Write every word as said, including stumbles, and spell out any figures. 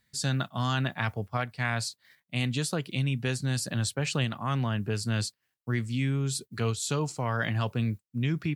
Listen on Apple Podcasts. And just like any business, and especially an online business, reviews go so far in helping new people